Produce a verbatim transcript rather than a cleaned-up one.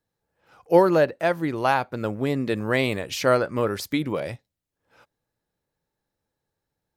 or led every lap in the wind and rain at Charlotte Motor Speedway,